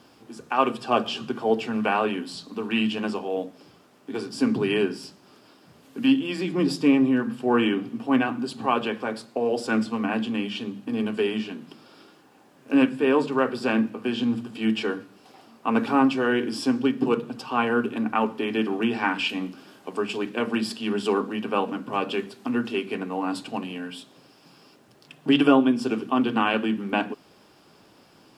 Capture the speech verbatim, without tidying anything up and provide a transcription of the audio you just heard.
is out of touch with the culture and values of the region as a whole, because it simply is. It'd be easy for me to stand here before you and point out that this project lacks all sense of imagination and innovation, and it fails to represent a vision for the future. On the contrary, it is simply put a tired and outdated rehashing of virtually every ski resort redevelopment project undertaken in the last twenty years. Redevelopments that have undeniably been met with